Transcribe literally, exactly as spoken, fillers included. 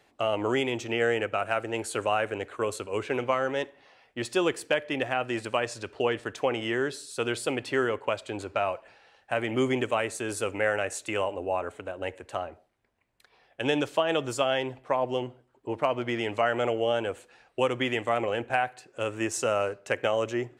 uh, marine engineering about having things survive in the corrosive ocean environment. You're still expecting to have these devices deployed for twenty years, so there's some material questions about having moving devices of marinized steel out in the water for that length of time. And then the final design problem will probably be the environmental one of what will be the environmental impact of this uh, technology.